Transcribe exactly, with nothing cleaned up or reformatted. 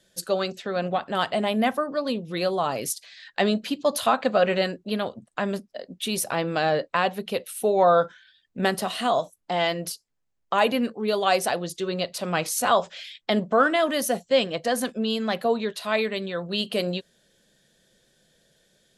going through and whatnot. And I never really realized, I mean, people talk about it and, you know, I'm, geez, I'm an advocate for mental health, and I didn't realize I was doing it to myself. And burnout is a thing. It doesn't mean like, oh, you're tired and you're weak and you